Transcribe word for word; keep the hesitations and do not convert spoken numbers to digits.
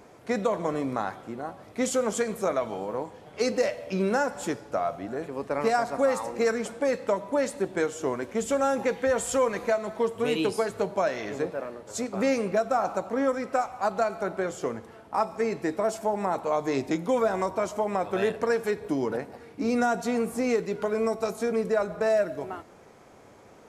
che dormono in macchina, che sono senza lavoro, ed è inaccettabile che, che, a queste, che rispetto a queste persone, che sono anche persone che hanno costruito Verissimo. questo paese, si venga data priorità ad altre persone. Avete trasformato, avete, il governo ha trasformato le prefetture in agenzie di prenotazioni di albergo. Ma